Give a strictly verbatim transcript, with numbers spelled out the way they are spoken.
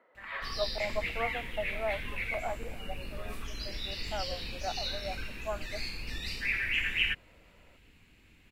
bagomba kuba batari bazi ko ari umukuru w'igihugu utababwira abo yakagombye